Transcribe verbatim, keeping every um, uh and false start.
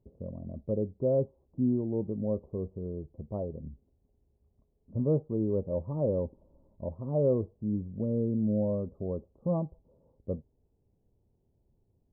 Carolina, but it does skew a little bit more closer to Biden. Conversely, with Ohio, Ohio skews way more towards Trump, but